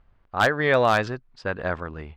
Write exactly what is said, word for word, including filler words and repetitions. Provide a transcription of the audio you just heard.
"I realize it," said Everly.